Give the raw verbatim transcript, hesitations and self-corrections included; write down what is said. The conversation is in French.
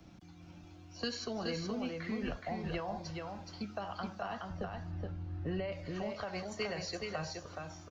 Ce sont les molécules ambiantes qui, par impact, les font traverser la surface.